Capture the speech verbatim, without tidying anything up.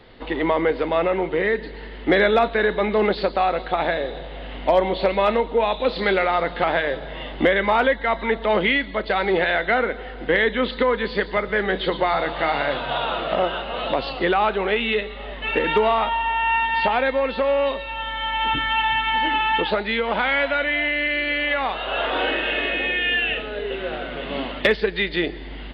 कि इमाम ज़माना नू भेज, मेरे अल्लाह तेरे बंदों ने सता रखा है और मुसलमानों को आपस में लड़ा रखा है, मेरे मालिक अपनी तौहीद बचानी है, अगर भेज उसको जिसे पर्दे में छुपा रखा है। हाँ, बस इलाज होना ही है ते दुआ सारे बोल सो तो संजियो हैदरी ऐसे जी जी